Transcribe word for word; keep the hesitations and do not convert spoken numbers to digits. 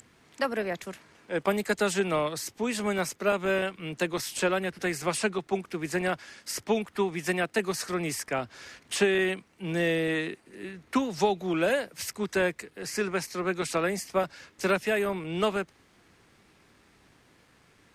Dobry wieczór. Pani Katarzyno, spójrzmy na sprawę tego strzelania tutaj z waszego punktu widzenia, z punktu widzenia tego schroniska. Czy y, tu w ogóle wskutek sylwestrowego szaleństwa trafiają nowe